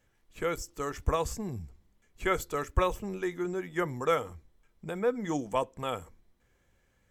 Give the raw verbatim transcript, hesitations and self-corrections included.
Kjøstørsplassen. Kjøstørsplassen ligger under Gjømle, nede med Mjovatnet.